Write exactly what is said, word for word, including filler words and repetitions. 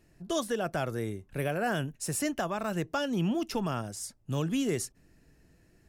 dos de la tarde. Regalarán sesenta barras de pan y mucho más. No olvides,